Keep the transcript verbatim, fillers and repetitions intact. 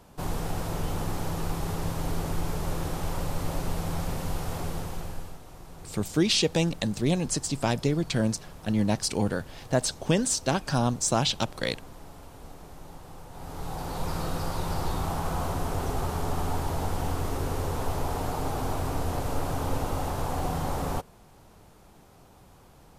For free shipping and three sixty-five day returns on your next order. That's quince.com slash upgrade.